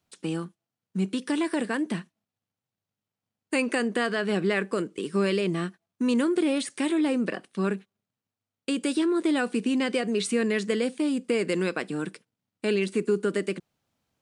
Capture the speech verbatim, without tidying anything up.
Veo, me pica la garganta. Encantada de hablar contigo, Elena. Mi nombre es Caroline Bradford y te llamo de la oficina de admisiones del F I T de Nueva York, el Instituto de Tecnología.